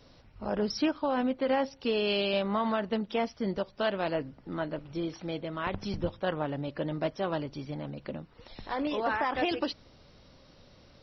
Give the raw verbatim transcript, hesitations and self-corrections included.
آروسی خو همیتر است که ما مردم که هستیم دختر والا مطلب جیس میدیم، هر چیز دختر والا میکنیم، بچه والا چیزی نمیکنیم. امی دختر خیلی پشت